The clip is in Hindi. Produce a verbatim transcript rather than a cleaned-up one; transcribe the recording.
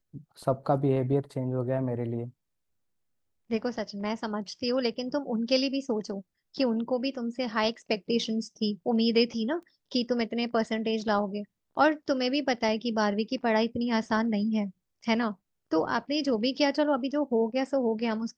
सबका बिहेवियर चेंज हो गया है मेरे लिए। देखो सच मैं समझती हूँ, लेकिन तुम उनके लिए भी सोचो कि उनको भी तुमसे हाई एक्सपेक्टेशंस थी, उम्मीदें थी ना कि तुम इतने परसेंटेज लाओगे। और तुम्हें भी पता है कि बारहवीं की पढ़ाई इतनी आसान नहीं है, है ना। तो आपने जो भी किया, चलो अभी जो हो गया सो हो गया, हम